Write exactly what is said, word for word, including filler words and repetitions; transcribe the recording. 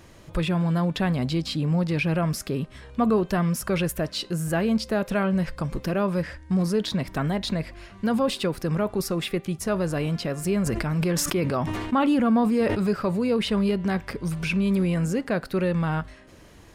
poziomu nauczania dzieci i młodzieży romskiej. Mogą tam skorzystać z zajęć teatralnych, komputerowych, muzycznych, tanecznych. Nowością w tym roku są świetlicowe zajęcia z języka angielskiego. Mali Romowie wychowują się jednak w brzmieniu języka, który ma